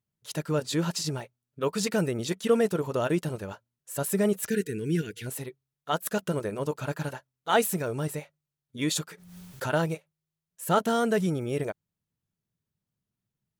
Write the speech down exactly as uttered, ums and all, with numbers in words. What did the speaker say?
帰宅はじゅうはちじまえ。ろくじかんで にじゅっキロメートル ほど歩いたのでは。さすがに疲れて飲み屋はキャンセル。暑かったので喉カラカラだ。アイスがうまいぜ。夕食、唐揚げ、サーターアンダギーに見えるが